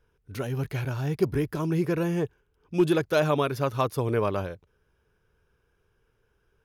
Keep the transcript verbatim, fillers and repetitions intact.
Driver کہہ رہا ہے کہ بریک کام نہیں کر رہے ہیں۔ مجھے لگتا ہے ہمارے ساتھ حادثہ ہونے والا ہے۔